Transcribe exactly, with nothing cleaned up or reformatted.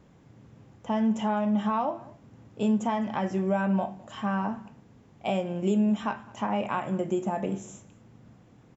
Tan Tarn How Intan Azura Mokhtar and Lim Hak Tai are in the database